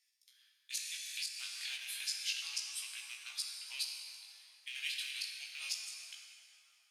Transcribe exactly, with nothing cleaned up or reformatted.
Es gibt bislang keine festen Straßenverbindungen nach Südosten in Richtung des Poblasen.